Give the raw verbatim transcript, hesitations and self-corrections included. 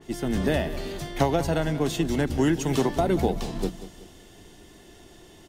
있었는데 벼가 자라는 것이 눈에 보일 정도로 빠르고